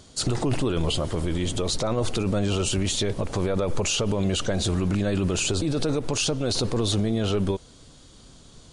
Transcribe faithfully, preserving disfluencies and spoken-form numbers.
do kultury, można powiedzieć, do Stanów, który będzie rzeczywiście odpowiadał potrzebom mieszkańców Lublina i Lubelszczyzny. I do tego potrzebne jest to porozumienie, żeby